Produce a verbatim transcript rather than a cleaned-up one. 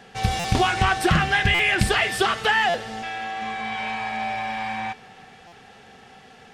One more time, let me hear you say something.